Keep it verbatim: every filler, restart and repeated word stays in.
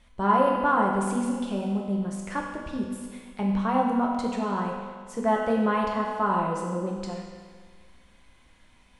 By and by the season came when they must cut the peats and pile them up to dry, so that they might have fires in the winter.